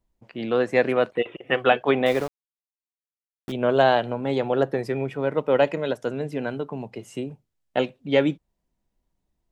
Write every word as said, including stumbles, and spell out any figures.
Aquí lo decía arriba, Tesis en blanco y negro. Y no la, no me llamó la atención mucho verlo, pero ahora que me la estás mencionando, como que sí. Al- ya vi,